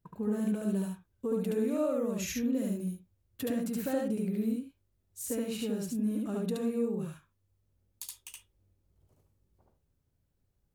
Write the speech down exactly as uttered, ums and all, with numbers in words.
Àkúrẹ́ lọ́la òjò yóò rọ̀ ṣúlẹ̀ ní twenty-five degree Celsius ní ọjọ́ yóò wà.